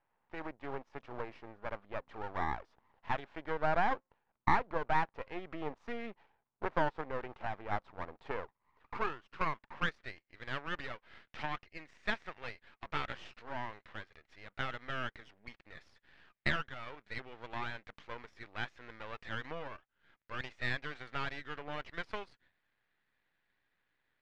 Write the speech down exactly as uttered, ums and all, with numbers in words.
they would do in situations that have yet to arise. How do you figure that out? I'd go back to A, B, and C, with also noting caveats one and two. Cruz, Trump, Christie, even now Rubio, talk incessantly about a strong presidency, about America's weakness. Ergo, they will rely on diplomacy less and the military more. Bernie Sanders is not eager to launch missiles.